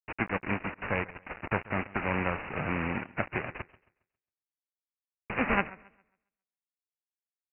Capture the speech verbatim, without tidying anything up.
Überblicktfähig, das ganz besonders ähm, erfährt.